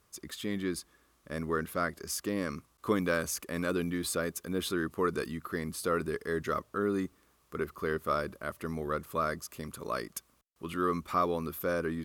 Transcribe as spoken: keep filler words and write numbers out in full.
exchanges and were in fact a scam. CoinDesk and other news sites initially reported that Ukraine started their airdrop early, but have clarified after more red flags came to light. Well, Jerome Powell and the Fed are